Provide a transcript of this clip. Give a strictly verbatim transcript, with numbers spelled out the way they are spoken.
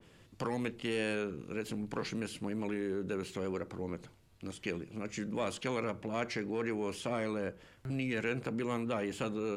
Promet je, recimo u prošlom mjesecu smo imali devetsto eura prometa na skeli. Znači dva skelera, plaće, gorivo, sajle, nije rentabilan, da, i sad